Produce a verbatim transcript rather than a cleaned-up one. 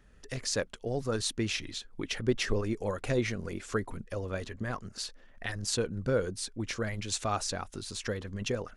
except all those species which habitually or occasionally frequent elevated mountains, and certain birds which range as far south as the Strait of Magellan.